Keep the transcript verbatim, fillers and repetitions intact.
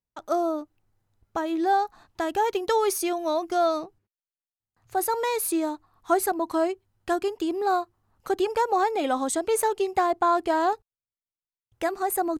啊，弊啦，大家一定都會笑我噶。發生咩事啊？海十木佢究竟點啦？佢點解冇喺尼羅河上邊修建大壩嘅？咁海十木